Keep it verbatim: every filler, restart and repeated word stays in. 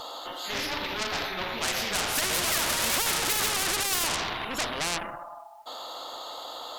谁说你跟我俩是能白气的？谁说的？你看这就是吧？你怎么了？